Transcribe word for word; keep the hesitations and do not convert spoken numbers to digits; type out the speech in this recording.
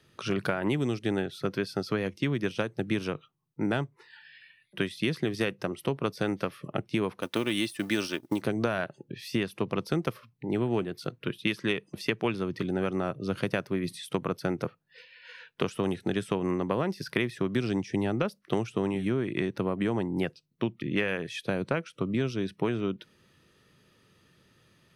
кошелька, они вынуждены, соответственно, свои активы держать на биржах. Да? То есть если взять там сто процентов активов, которые есть у биржи, никогда все сто процентов не выводятся. То есть если все пользователи, наверное, захотят вывести сто процентов, то, что у них нарисовано на балансе, скорее всего, биржа ничего не отдаст, потому что у нее этого объема нет. Тут я считаю так, что биржа использует